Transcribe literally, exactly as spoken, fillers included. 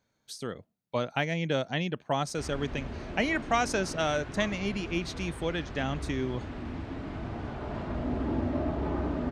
through. But I need to I need to process everything. I need to process uh, ten eighty H D footage down to